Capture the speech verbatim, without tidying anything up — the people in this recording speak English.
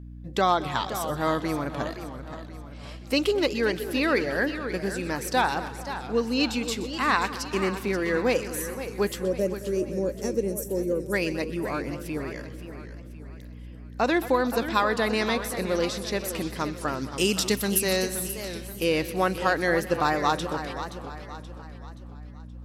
doghouse, or however you want to put it. Thinking that you're inferior because you messed up will lead you to act in inferior ways, which will then create more evidence for your brain that you are inferior. Other forms of power dynamics in relationships can come from age differences, if one partner is the biological